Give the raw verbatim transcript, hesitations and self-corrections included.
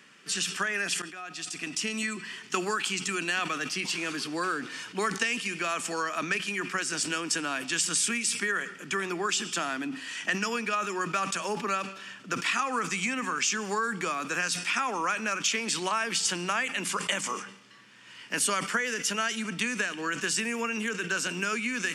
Let's just pray and ask for God just to continue the work he's doing now by the teaching of his word. Lord, thank you, God, for uh, making your presence known tonight. Just a sweet spirit during the worship time. And, and knowing, God, that we're about to open up the power of the universe, your word, God, that has power right now to change lives tonight and forever. And so I pray that tonight you would do that, Lord. If there's anyone in here that doesn't know you, that